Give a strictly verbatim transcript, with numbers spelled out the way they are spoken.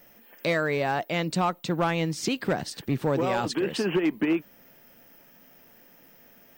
area and talk to Ryan Seacrest before well, the Oscars. This is a big